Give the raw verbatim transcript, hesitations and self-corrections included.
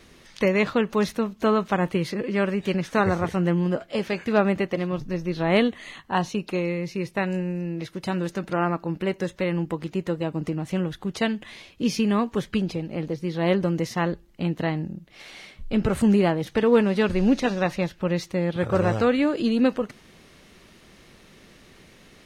Te dejo el puesto todo para ti, Jordi, tienes toda la razón del mundo. Efectivamente tenemos desde Israel, así que si están escuchando este programa completo, esperen un poquitito que a continuación lo escuchan, y si no, pues pinchen el desde Israel, donde Sal entra en, en profundidades. Pero bueno, Jordi, muchas gracias por este recordatorio, y dime por qué